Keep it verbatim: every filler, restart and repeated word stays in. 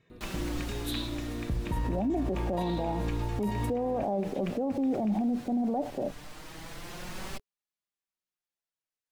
The end of the cylinder was still as Ogilvy and Henderson had left it.